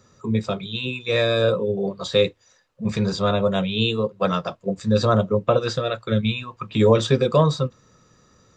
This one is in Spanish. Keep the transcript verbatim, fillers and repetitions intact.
con mi familia o no sé, un fin de semana con amigos. Bueno, tampoco un fin de semana, pero un par de semanas con amigos, porque yo igual soy de Conce.